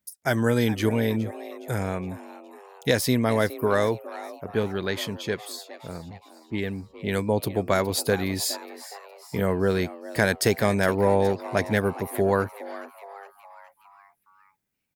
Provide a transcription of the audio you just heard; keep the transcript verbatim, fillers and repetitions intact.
I'm really enjoying, um, yeah, seeing my wife grow, uh, build relationships, um, be in, you know, multiple Bible studies, you know, really kind of take on that role like never before.